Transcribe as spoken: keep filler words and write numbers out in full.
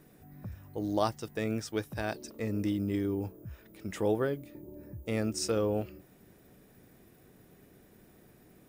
lots of things with that in the new control rig, and so